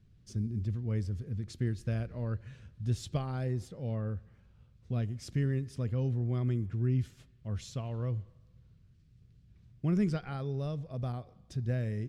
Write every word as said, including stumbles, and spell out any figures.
and, and different ways of, of experience that, or despised, or like experience like overwhelming grief or sorrow. One of the things I, I love about today